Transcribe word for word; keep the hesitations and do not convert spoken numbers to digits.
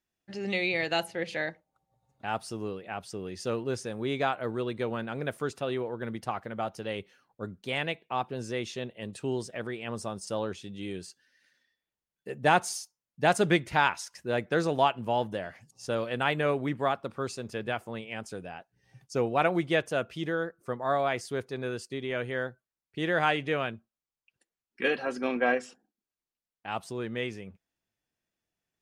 To the new year, that's for sure. Absolutely. Absolutely. So listen, we got a really good one. I'm going to first tell you what we're going to be talking about today. Organic optimization and tools every Amazon seller should use. That's, that's a big task. Like there's a lot involved there. So, and I know we brought the person to definitely answer that. So why don't we get uh, Peter from R O I Swift into the studio here. Peter, how you doing? Good. How's it going, guys? Absolutely amazing.